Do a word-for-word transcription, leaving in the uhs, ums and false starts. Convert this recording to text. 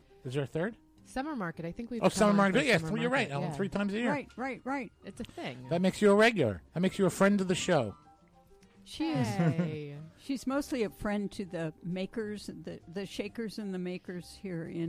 Is there a third? Summer market. I think we've. Oh, summer market. Yes, summer you're market. right, Ellen. Yeah. Three times a year. Right, right, right. It's a thing. That makes you a regular. That makes you a friend of the show. She is. Hey. She's mostly a friend to the makers, the the shakers and the makers here in